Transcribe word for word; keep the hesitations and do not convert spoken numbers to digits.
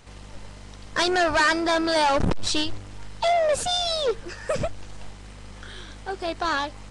I'm a random little fishy in the sea. Okay, bye.